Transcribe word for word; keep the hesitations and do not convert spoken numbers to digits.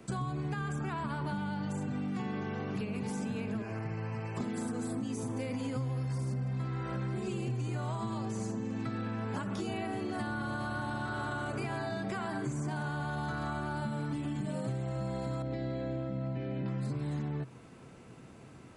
ondas bravas que el cielo con sus misterios y Dios a quien nadie alcanza.